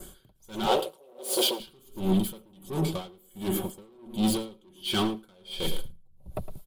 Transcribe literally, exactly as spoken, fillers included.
Seine antikommunistischen Schriften lieferten die Grundlage für die Verfolgung dieser durch Chiang Kai-shek.